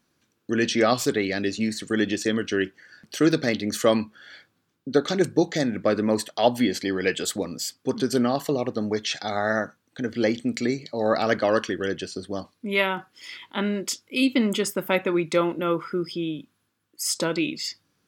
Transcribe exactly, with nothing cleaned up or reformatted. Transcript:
religiosity and his use of religious imagery through the paintings from, they're kind of bookended by the most obviously religious ones, but there's an awful lot of them which are kind of latently or allegorically religious as well. Yeah, and even just the fact that we don't know who he studied.